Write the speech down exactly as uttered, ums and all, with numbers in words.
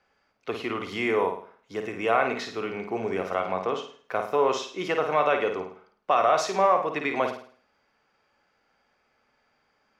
το χειρουργείο για τη διάνοιξη του ειρηνικού μου διαφράγματος, καθώς είχε τα θεματάκια του. Παράσημα από την πυγμαχία.